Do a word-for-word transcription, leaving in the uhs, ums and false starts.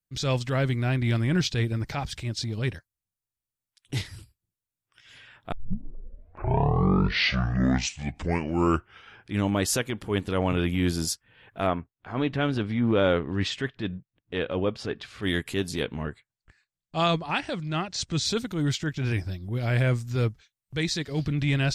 themselves driving ninety on the interstate, and the cops can't see you later. uh, to the point where, you know, my second point that I wanted to use is, um, how many times have you uh, restricted a website for your kids yet, Mark? Um, I have not specifically restricted anything. I have the basic open D N S